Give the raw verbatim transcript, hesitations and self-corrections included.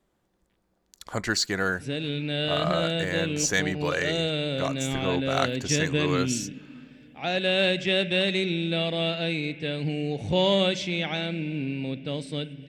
Hunter Skinner uh, and Sammy Blay got to go back to Saint Louis. على جبل لرأيته خاشعا متصدعا